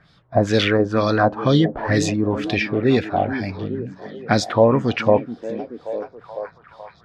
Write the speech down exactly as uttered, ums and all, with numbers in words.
از رذالت‌های پذیرفته شده فرهنگی، از تعارف چاپ